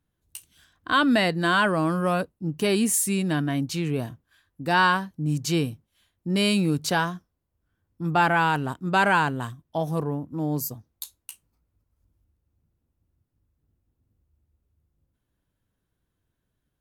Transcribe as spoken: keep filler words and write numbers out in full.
Ahmed na-arọ nrọ nke isi na Naịjirịa gaa Niger na-enyocha mbara ala ọhụrụ n'ụzọ.